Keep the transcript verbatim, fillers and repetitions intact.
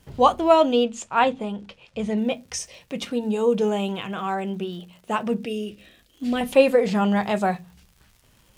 What the world needs, I think, is a mix between yodeling and R and B. That would be my favourite genre ever.